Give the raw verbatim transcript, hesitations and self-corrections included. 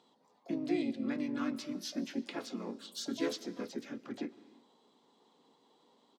Indeed, many nineteenth century catalogues suggested that it had predicted